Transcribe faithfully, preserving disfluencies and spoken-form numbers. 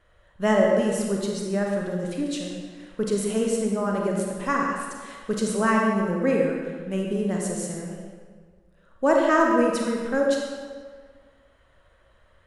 That at least which is the effort of the future, which is hastening on against the past, which is lagging in the rear, may be necessary. What have we to reproach